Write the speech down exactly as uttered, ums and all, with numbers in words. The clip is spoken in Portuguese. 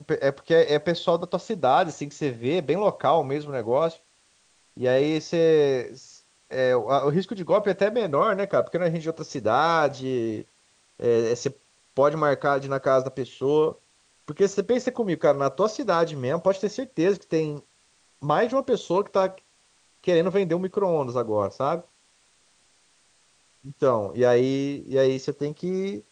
é porque é, é pessoal da tua cidade, assim, que você vê, bem local mesmo o negócio. E aí você. É, o, a- o risco de golpe é até menor, né, cara? Porque não é gente de outra cidade. é, é, você pode marcar de ir na casa da pessoa. Porque você pensa comigo, cara, na tua cidade mesmo, pode ter certeza que tem mais de uma pessoa que tá querendo vender um micro-ondas agora, sabe? Então, e aí, e aí você tem que